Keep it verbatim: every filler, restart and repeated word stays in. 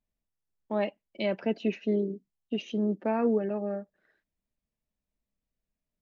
Ouais et après tu fi tu finis pas ou alors, heu